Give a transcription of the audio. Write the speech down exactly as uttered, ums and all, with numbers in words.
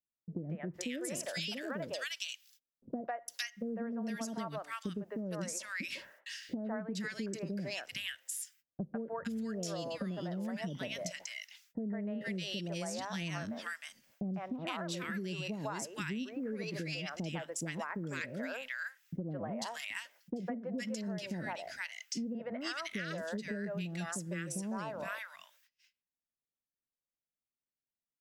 Dance is great, the renegade. But, but there was only, there was one, only problem one problem with this story. story. Charlie, Charlie didn't create the dance. A fourteen-year-old from Atlanta did. Her name, Her name is Jalaiah Harmon. And, and Charlie, who was white, recreated the dance by the black creator, Jalaiah, but didn't, but didn't give her any credit. Even, Even after, after it goes massively viral. viral.